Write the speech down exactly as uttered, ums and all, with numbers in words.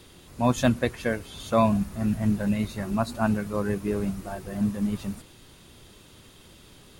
Motion pictures shown in Indonesia must undergo reviewing by the Indonesian.